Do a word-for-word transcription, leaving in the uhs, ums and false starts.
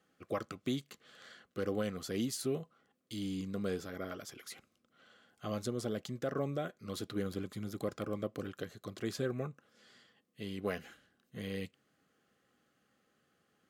el cuarto pick, pero bueno, se hizo y no me desagrada la selección. Avancemos a la quinta ronda, no se tuvieron selecciones de cuarta ronda por el caje con Trey Sermon, y bueno, eh,